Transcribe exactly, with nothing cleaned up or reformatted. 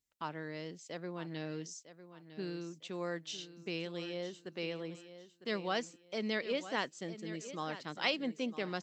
Potter is. Everyone knows everyone knows who George who Bailey George is, the Baileys. Is, the there Baileys. was, and there and is was, that sense in these smaller towns. I even think there must